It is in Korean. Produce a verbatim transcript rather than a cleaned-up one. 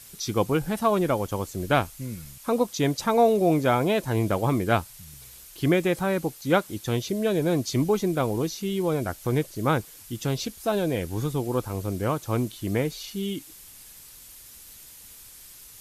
직업을 회사원이라고 적었습니다. 음. 한국 지엠 창원공장에 다닌다고 합니다. 음. 김해대 사회복지학 이천십 년에는 진보신당으로 시의원에 낙선했지만 이천십사 년에 무소속으로 당선되어 전 김해 시